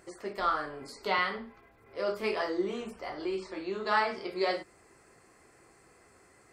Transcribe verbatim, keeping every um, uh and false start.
just click on scan. It will take at least, at least for you guys, if you guys